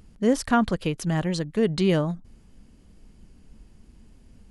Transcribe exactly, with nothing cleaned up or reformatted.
This complicates matters a good deal.